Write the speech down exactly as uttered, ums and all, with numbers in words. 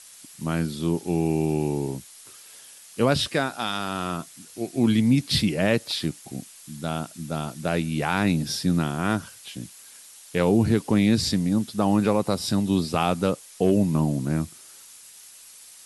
Mas o... o... eu acho que a, a, o, o limite ético da, da, da I A em si na arte é o reconhecimento de onde ela está sendo usada ou não, né?